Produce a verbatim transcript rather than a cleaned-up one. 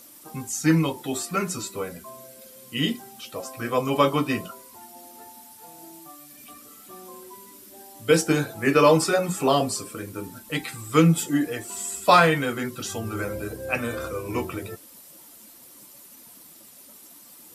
зимното сленцестоење и щастлива нова година. Beste Nederlandse en Vlaamse vrienden, ik wens u een fijne winterzonnewende en een gelukkig